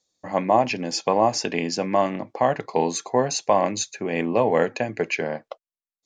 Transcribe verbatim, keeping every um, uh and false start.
More homogeneous velocities among particles corresponds to a lower temperature.